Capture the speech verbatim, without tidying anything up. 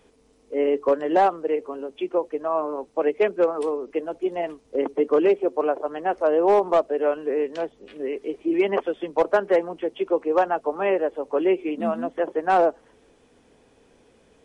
eh, con el hambre, con los chicos que no, por ejemplo, que no tienen este colegio por las amenazas de bomba, pero eh, no es, eh, si bien eso es importante, hay muchos chicos que van a comer a esos colegios y no, uh-huh. no se hace nada.